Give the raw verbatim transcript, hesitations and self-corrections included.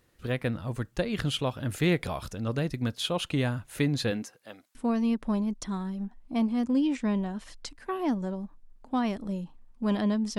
Gesprekken over tegenslag en veerkracht. En dat deed ik met Saskia, Vincent en... For the appointed time, and had leisure enough to cry a little, quietly, when unobserved.